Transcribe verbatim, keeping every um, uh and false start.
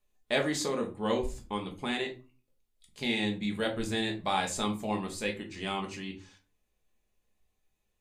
Every sort of growth on the planet can be represented by some form of sacred geometry.